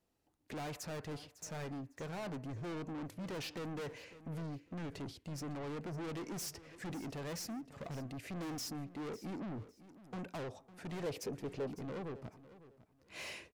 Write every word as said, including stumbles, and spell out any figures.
Gleichzeitig zeigen gerade die Hürden und Widerstände, wie nötig diese neue Behörde ist für die Interessen, vor allem die Finanzen der E U und auch für die Rechtsentwicklung in Europa.